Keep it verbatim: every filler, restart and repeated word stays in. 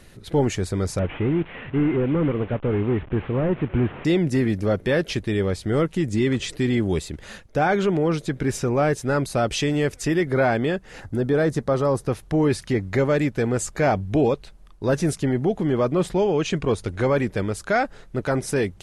с помощью смс-сообщений. И номер, на который вы их присылаете, плюс семь девять два пять четыре восьмерки девять четыре восемь. Также можете присылать нам сообщения в Телеграме. Набирайте, пожалуйста, в поиске «Говорит МСК Бот». Латинскими буквами в одно слово, очень просто. «Говорит МСК», на конце